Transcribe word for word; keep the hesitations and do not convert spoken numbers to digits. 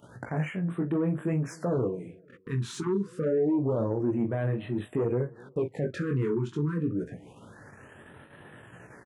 a passion for doing things thoroughly, and so thoroughly well did he manage his theatre that Titania was delighted with him.